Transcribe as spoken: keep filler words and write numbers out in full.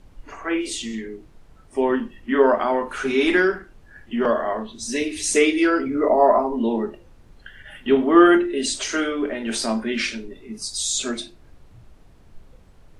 praise you, for you are our Creator, you are our Savior, you are our Lord. Your word is true and your salvation is certain.